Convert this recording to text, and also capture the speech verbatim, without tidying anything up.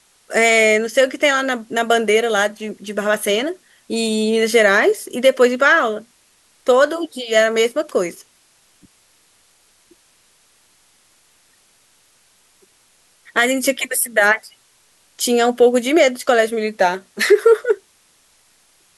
é, não sei o que tem lá na, na bandeira lá de, de Barbacena e Minas Gerais, e depois ir pra aula. Todo dia era a mesma coisa. A gente aqui na cidade tinha um pouco de medo de colégio militar.